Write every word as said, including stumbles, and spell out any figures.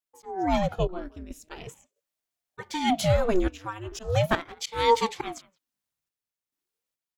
It's really cool work in this space. What do you do when you're trying to deliver a change or transformation?